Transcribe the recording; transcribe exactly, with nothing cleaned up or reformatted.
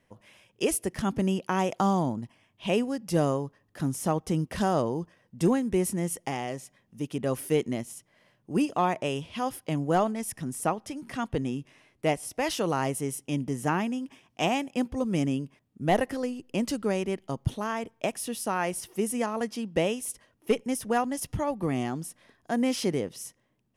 It's the company I own, Haywood Doe Consulting Co., doing business as Vicky Doe Fitness. We are a health and wellness consulting company that specializes in designing and implementing medically integrated applied exercise physiology-based fitness wellness programs, initiatives.